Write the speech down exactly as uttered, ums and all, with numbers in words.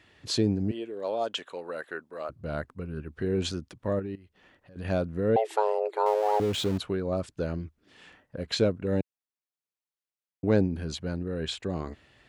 Seen the meteorological record brought back, but it appears that the party had had very fine cold weather since we left them, except during the wind has been very strong.